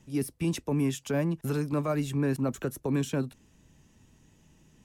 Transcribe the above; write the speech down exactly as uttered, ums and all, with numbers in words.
Jest pięć pomieszczeń. Zrezygnowaliśmy na przykład z pomieszczenia